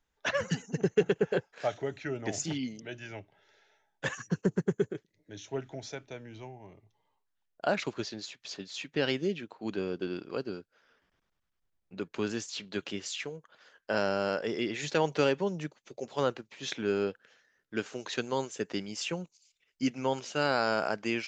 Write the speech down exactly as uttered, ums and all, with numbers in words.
Enfin, quoique, non. Si... Mais disons. Mais je trouvais le concept amusant. Euh... Ah, je trouve que c'est une, c'est une super idée, du coup, de, de, ouais, de, de poser ce type de questions. Euh, et, et juste avant de te répondre, du coup, pour comprendre un peu plus le, le fonctionnement de cette émission, il demande ça à, à des